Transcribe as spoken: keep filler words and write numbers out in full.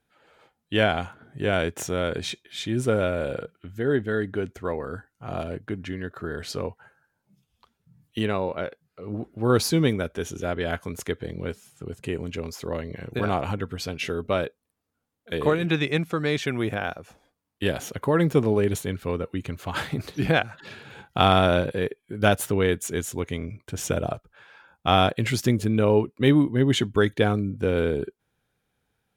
Yeah, yeah, it's uh, sh- she's a very, very good thrower, uh, good junior career. So, you know, I, w- we're assuming that this is Abby Acklin skipping with with Caitlin Jones throwing. We're yeah. not one hundred percent sure, but according uh, to the information we have, yes, according to the latest info that we can find, yeah, uh, it, that's the way it's it's looking to set up. Uh, interesting to note. Maybe maybe we should break down the